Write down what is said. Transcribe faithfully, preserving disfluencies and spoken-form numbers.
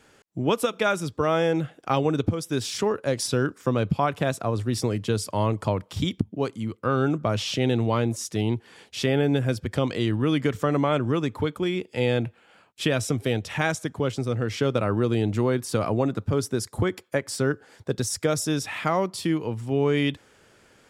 What's up, guys? It's Brian. I wanted to post this short excerpt from a podcast I was recently just on called Keep What You Earn by Shannon Weinstein. Shannon has become a really good friend of mine really quickly, and she has some fantastic questions on her show that I really enjoyed. So I wanted to post this quick excerpt that discusses how to avoid